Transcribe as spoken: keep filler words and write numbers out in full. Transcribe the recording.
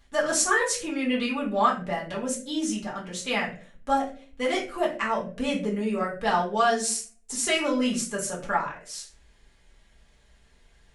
That the science community would want Benda was easy to understand, but that it could outbid the New York Bell was, to say the least, a surprise.